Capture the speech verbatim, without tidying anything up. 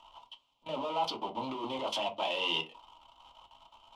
เนี่ยว่าล่าสุดผมเพิ่งดูนี่กาแฟไป